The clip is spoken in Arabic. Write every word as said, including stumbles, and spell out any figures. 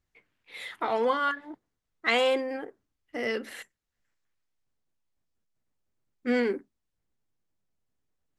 عبارة عن آه، ف- مم.